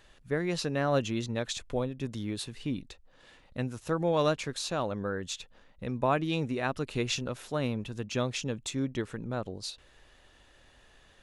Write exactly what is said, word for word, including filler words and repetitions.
Various analogies next pointed to the use of heat, and the thermoelectric cell emerged, embodying the application of flame to the junction of two different metals.